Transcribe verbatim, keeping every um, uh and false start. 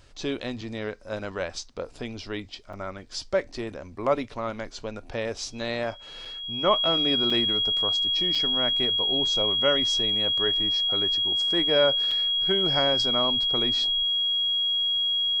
to engineer an arrest, but things reach an unexpected and bloody climax when the pair snare not only the leader of the prostitution racket, but also a very senior British political figure who has an armed police